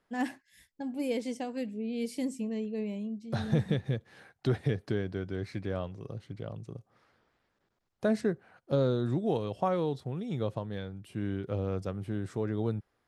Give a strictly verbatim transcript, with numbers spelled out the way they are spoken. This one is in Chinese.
那那不也是消费主义盛行的一个原因之一吗？对对对对，是这样子的，是这样子的。但是，呃，如果话又从另一个方面去，呃，咱们去说这个问题。